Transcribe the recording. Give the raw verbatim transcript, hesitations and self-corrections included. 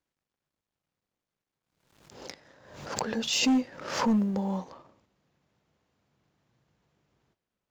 включи футбол